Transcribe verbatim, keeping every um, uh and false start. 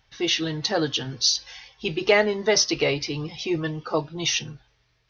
artificial intelligence, he began investigating human cognition.